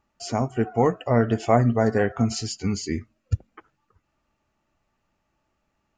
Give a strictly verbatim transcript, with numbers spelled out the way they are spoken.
Self-report are defined by their consistency.